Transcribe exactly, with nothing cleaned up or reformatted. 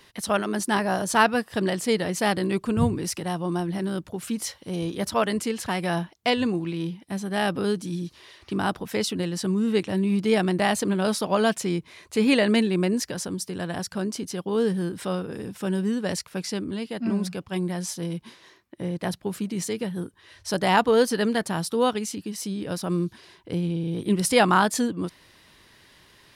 Jeg tror, når man snakker cyberkriminalitet, og især den økonomiske, der hvor man vil have noget profit, øh, jeg tror, den tiltrækker alle mulige. Altså der er både de, de meget professionelle, som udvikler nye idéer, men der er simpelthen også roller til, til helt almindelige mennesker, som stiller deres konti til rådighed for, øh, for noget hvidvask, for eksempel, ikke? At mm. nogen skal bringe deres... Øh, deres profit i sikkerhed. Så der er både til dem, der tager store risici, og som øh, investerer meget tid.